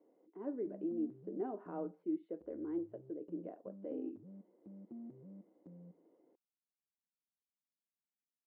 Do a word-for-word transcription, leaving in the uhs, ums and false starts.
everybody needs to know how to shift their mindset so they can get what they